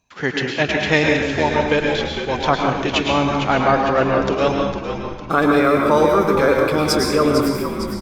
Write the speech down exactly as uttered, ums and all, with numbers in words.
Here to entertain and inform a bit while talking about Digimon. I'm Mark the Red North of Will. I'm A R Culver, the guy that cancer yelling.